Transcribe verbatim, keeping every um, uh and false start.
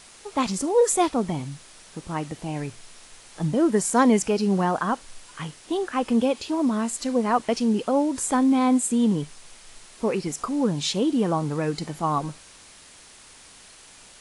"That is all settled then," replied the fairy. "And though the sun is getting well up, I think I can get to your master without letting the old Sun Man see me, for it is cool and shady along the road to the farm."